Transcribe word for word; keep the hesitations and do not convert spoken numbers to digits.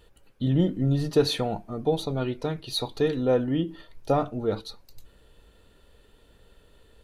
Il eut une hésitation, un bon samaritain qui sortait, la lui tint ouverte.